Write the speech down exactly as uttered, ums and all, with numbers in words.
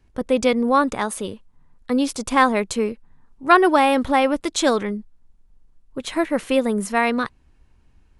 but they didn't want Elsie, and used to tell her to run away and play with the children, which hurt her feelings very much.